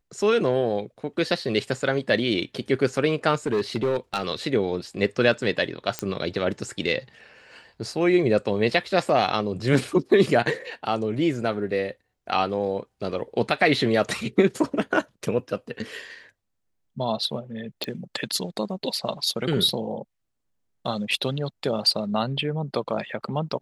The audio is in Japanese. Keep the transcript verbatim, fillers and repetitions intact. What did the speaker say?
そういうのを航空写真でひたすら見たり、結局それに関する資料、あの資料をネットで集めたりとかするのが一番割と好きで、そういう意味だとめちゃくちゃさ、あの自分の趣味があのリーズナブルで、あの、なんだろう、お高い趣味やって言えそうだなって思っちゃって。まあ、そうやね。でも、鉄オタだとさ、それうん。こそ、あの、人によってはさ、何十万とかひゃくまんと